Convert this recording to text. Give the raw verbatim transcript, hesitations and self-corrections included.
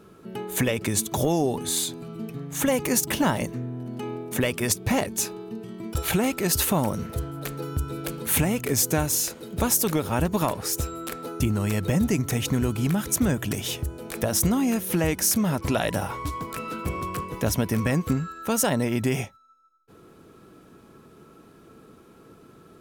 Fleck ist groß. Fleck ist klein. Fleck ist Pet. Fleck ist Phone. Fleck ist das, was du gerade brauchst. Die neue Bending-Technologie macht's möglich. Das neue Fleck Smart Glider. Das mit dem Benden war seine Idee.